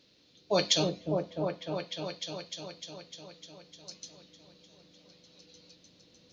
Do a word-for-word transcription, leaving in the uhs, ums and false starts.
ocho, ocho, ocho, ocho, ocho, ocho, ocho, ocho, ocho, ocho.